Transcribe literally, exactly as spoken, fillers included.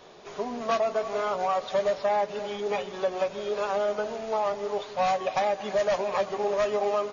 ثم رددناه أسفل سافلين إلا الذين آمنوا وعملوا الصالحات فلهم أجر غير ممنون